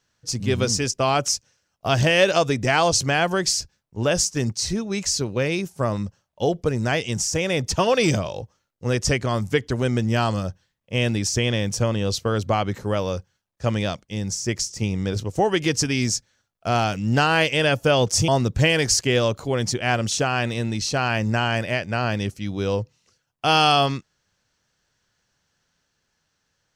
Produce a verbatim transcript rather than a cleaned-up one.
to give mm-hmm. us his thoughts ahead of the Dallas Mavericks, less than two weeks away from opening night in San Antonio when they take on Victor Wembanyama and the San Antonio Spurs. Bobby Karalla coming up in sixteen minutes. Before we get to these uh, nine N F L teams on the panic scale, according to Adam Shine in the Shine nine at nine, if you will. Um,